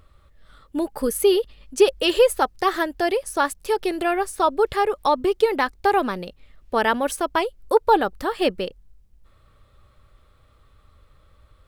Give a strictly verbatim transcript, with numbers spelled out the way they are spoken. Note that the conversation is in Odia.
ମୁଁ ଖୁସି ଯେ ଏହି ସପ୍ତାହାନ୍ତରେ ସ୍ୱାସ୍ଥ୍ୟକେନ୍ଦ୍ରର ସବୁଠାରୁ ଅଭିଜ୍ଞ ଡାକ୍ତରମାନେ ପରାମର୍ଶ ପାଇଁ ଉପଲବ୍ଧ ହେବେ।